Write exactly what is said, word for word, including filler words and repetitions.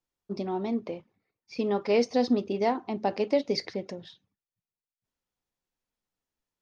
continuamente, sino que es transmitida en paquetes discretos.